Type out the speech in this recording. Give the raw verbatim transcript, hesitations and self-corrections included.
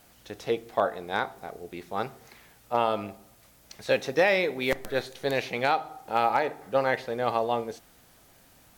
to take part in that. That will be fun. Um, so today we are just finishing up. Uh, I don't actually know how long this